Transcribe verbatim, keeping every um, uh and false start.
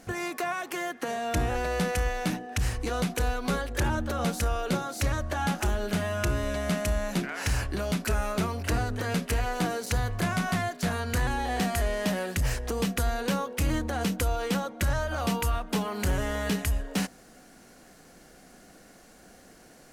Rica que te ves, yo te maltrato solo si estás al revés. Lo cabrón que te quede se trae Chanel. Tú te lo quitas todo, yo te lo voy a poner.